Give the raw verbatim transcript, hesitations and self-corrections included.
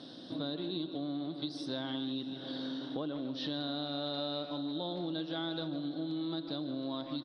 فريق في السعير ولو شاء الله لجعلهم أمة واحدة